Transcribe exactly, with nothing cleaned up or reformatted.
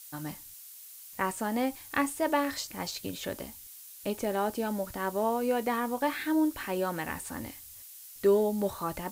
نامه. رسانه از سه بخش تشکیل شده. اطلاعات یا محتوا یا در واقع همون پیام رسانه. دو، مخاطب